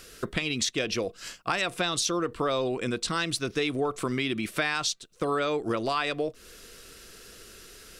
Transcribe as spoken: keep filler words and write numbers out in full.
painting schedule. I have found CertaPro in the times that they've worked for me to be fast, thorough, reliable.